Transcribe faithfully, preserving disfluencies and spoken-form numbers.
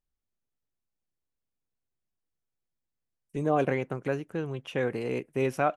Sí, no, el reggaetón clásico es muy chévere. De, de esa,